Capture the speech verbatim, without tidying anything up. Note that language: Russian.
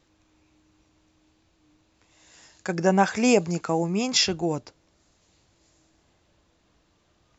когда нахлебника уменьши год